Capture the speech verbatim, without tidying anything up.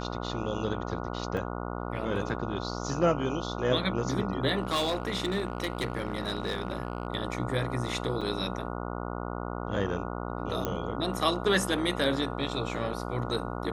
yapmıştık. Şimdi onları bitirdik işte. Anladım. Öyle takılıyoruz. Siz ne yapıyorsunuz? Ne yap- nasıl bizim, gidiyor? Ben kahvaltı işini tek yapıyorum genelde evde. Yani çünkü herkes işte oluyor zaten. Aynen. Ben sağlıklı beslenmeyi tercih etmeye çalışıyorum abi. Sporda